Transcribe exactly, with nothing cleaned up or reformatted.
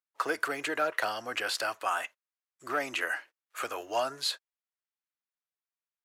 Click Grainger dot com or just stop by. Grainger, for the ones